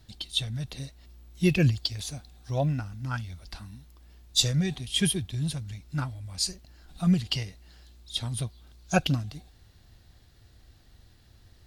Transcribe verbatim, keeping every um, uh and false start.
제메테 이탈리케서 롬나 나여바탕 제메데 추수 된섭리 나와마세 아메리케 장소 애틀란틱